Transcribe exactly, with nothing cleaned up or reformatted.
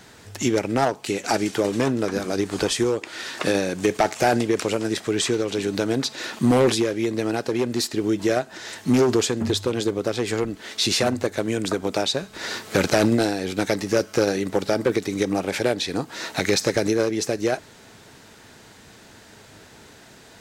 hivernal que habitualment la, la Diputació eh, ve pactant i ve posant a disposició dels ajuntaments, molts ja havien demanat, havíem distribuït ja mil dos-centes tones de potassa, això són seixanta camions de potassa, per tant eh, és una quantitat eh, important perquè tinguem la referència, no? Aquesta quantitat havia estat ja